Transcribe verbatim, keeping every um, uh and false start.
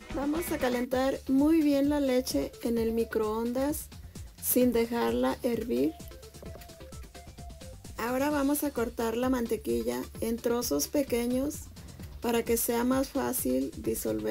Vamos a calentar muy bien la leche en el microondas sin dejarla hervir. Ahora vamos a cortar la mantequilla en trozos pequeños para que sea más fácil disolver.